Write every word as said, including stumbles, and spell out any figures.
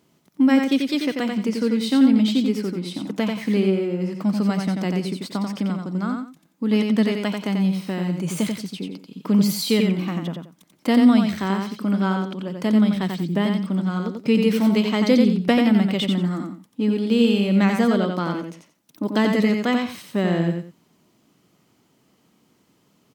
ومن بعد كيف كيف يطيح دي سوليوشن اللي ماشي دي سوليوشن، يطيح في لي كونسوماسيون تاع دي سبستانس كيما قلنا، ولا يقدر يطيح تاني في دي سيرتيتود، يكون سير من حاجه تالمون يخاف يكون غلط، ولا تالمون يخاف يبان يكون غلط، كي يديفوندي حاجه اللي باينه ما كاش منها، يولي معزه ولا طارت، وقادر يطيح في